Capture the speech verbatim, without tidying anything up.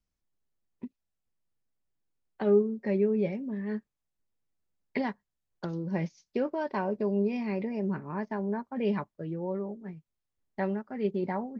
Ừ, cờ vui vẻ mà. Ý là ừ hồi trước á tao ở chung với hai đứa em họ, xong nó có đi học cờ vua luôn mày, xong nó có đi thi đấu